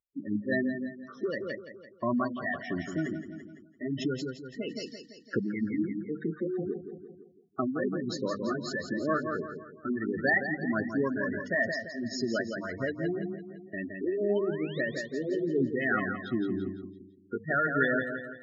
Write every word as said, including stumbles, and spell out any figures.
and then click on my caption thing and just paste Command or Control. I'm ready to start my second article. I'm going to go back into my formatted text and select my headline and all of the text all the way down to the paragraph